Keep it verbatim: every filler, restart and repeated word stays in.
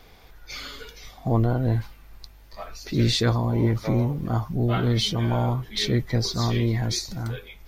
هنر پیشههای فیلم محبوب شما چه کسانی هستند؟